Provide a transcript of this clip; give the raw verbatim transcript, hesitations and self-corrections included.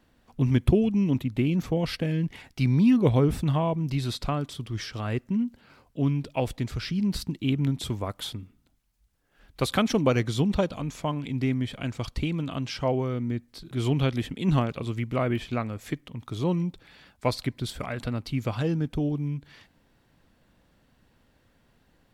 und Methoden und Ideen vorstellen, die mir geholfen haben, dieses Tal zu durchschreiten und auf den verschiedensten Ebenen zu wachsen. Das kann schon bei der Gesundheit anfangen, indem ich einfach Themen anschaue mit gesundheitlichem Inhalt. Also wie bleibe ich lange fit und gesund? Was gibt es für alternative Heilmethoden?